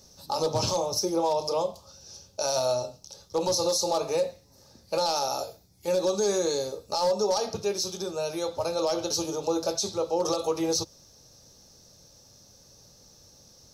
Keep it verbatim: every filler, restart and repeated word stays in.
அந்த படம் சீக்கிரமாக வந்துடும். ரொம்ப சந்தோஷமாக இருக்குது. ஏன்னா எனக்கு வந்து நான் வந்து வாய்ப்பு தேடி சுற்றிட்டு இருந்தேன். நிறைய படங்கள் வாய்ப்பு தேடி சுற்றிட்டு இருக்கும்போது கட்சிப்பில் பவுடர்லாம் கொட்டின்னு